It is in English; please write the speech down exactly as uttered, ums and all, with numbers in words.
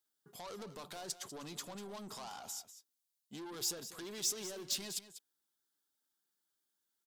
part of the Buckeyes twenty twenty-one class. You were said previously had a chance